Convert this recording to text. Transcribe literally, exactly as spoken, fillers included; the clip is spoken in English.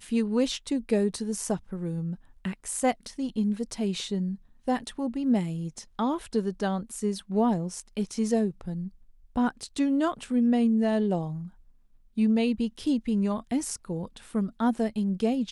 If you wish to go to the supper room, accept the invitation that will be made after the dances whilst it is open, but do not remain there long. You may be keeping your escort from other engagements.